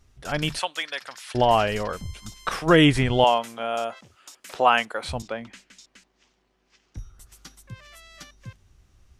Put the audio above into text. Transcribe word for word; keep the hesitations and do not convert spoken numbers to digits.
I need something that can fly, or crazy long uh, plank or something.